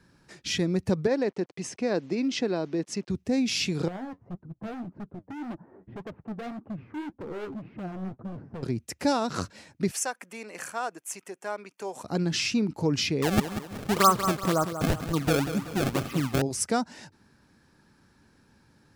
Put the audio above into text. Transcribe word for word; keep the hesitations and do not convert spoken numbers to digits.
שמטבלת את פסקי הדין שלה בציטוטי שירה, ציטוטים, ציטוטים שתפקידם קישוט או אישנות מוסרית. כך, בפסק דין אחד ציטטה מתוך אנשים כלשהם, שירה של כלכלת נובל, של בורסקה,